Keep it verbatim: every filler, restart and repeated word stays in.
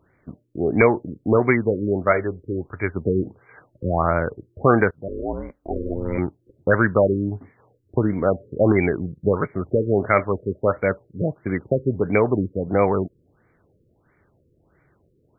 no nobody that we invited to participate uh, turned us down. Um, everybody pretty much, I mean, there were some scheduling conflicts and stuff, that's, that's to be expected, but nobody said no. We're